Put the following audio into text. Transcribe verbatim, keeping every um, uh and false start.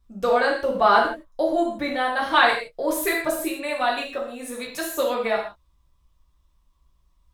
ਦੌੜਨ ਤੋਂ ਬਾਅਦ ਉਹ ਬਿਨਾਂ ਨਹਾਏ ਉਸੇ ਪਸੀਨੇ ਵਾਲੀ ਕਮੀਜ਼ ਵਿੱਚ ਸੌਂ ਗਿਆ।